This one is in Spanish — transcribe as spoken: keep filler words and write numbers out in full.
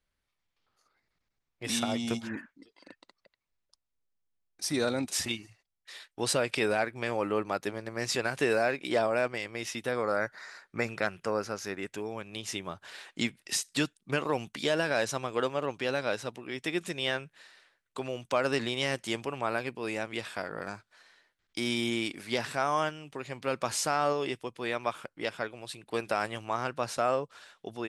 Exacto. Y sí, adelante. Sí. Vos sabés que Dark me voló el mate. Me mencionaste Dark y ahora me, me hiciste acordar. Me encantó esa serie, estuvo buenísima. Y s- yo me rompía la cabeza, me acuerdo, me rompía la cabeza porque viste que tenían como un par de líneas de tiempo nomás en las que podían viajar, ¿verdad? Y viajaban, por ejemplo, al pasado y después podían baja- viajar como cincuenta años más al pasado